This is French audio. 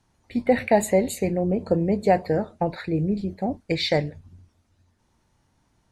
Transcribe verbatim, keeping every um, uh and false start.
Peter Cassels est nommé comme médiateur entre les militants et Shell.